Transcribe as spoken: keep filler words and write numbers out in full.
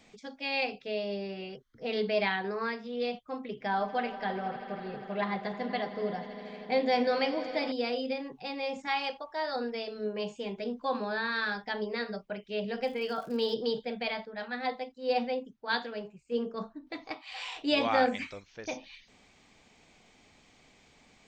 Dicho que, que el verano allí es complicado por el calor, por, por las altas temperaturas. Entonces no me gustaría ir en, en esa época donde me sienta incómoda caminando, porque es lo que te digo, mi, mi temperatura más alta aquí es veinticuatro veinticinco. Y Buah, entonces, entonces,